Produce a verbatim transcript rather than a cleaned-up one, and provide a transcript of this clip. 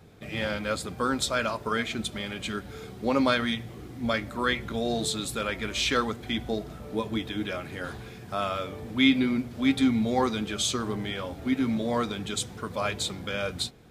And as the Burnside Operations Manager, one of my re my great goals is that I get to share with people what we do down here. Uh, we, knew, we do more than just serve a meal. We do more than just provide some beds.